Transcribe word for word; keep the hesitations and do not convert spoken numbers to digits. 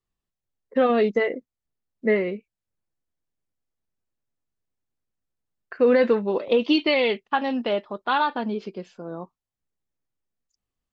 그럼 이제, 네. 그래도 뭐, 애기들 타는데 더 따라다니시겠어요?